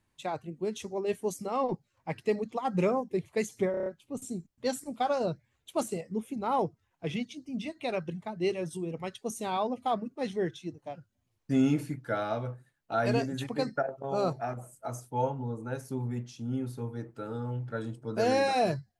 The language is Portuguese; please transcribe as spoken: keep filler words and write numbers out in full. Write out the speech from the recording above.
teatro. Enquanto chegou lá e falou assim, não, aqui tem muito ladrão, tem que ficar esperto. Tipo assim, pensa num cara... Tipo assim, no final, a gente entendia que era brincadeira, era zoeira, mas tipo assim, a aula ficava muito mais divertida, cara. Sim, ficava. Aí Era eles tipo aquele... inventavam Ah, as, as fórmulas, né? Sorvetinho, sorvetão, pra gente poder lembrar. é...